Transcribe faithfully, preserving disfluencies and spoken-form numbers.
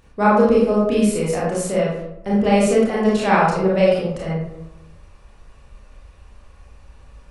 Rub the pickled pieces at the sieve and place it and the trout in a baking tin.